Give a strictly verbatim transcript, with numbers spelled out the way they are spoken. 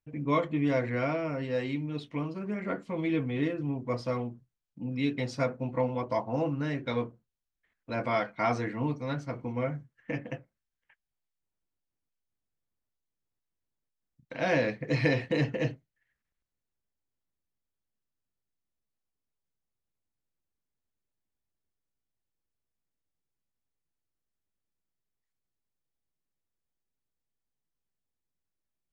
Gosto de viajar, e aí meus planos é viajar com a família mesmo, passar um, um dia, quem sabe, comprar um motorhome, né? E acaba levar a casa junto, né? Sabe como é? É.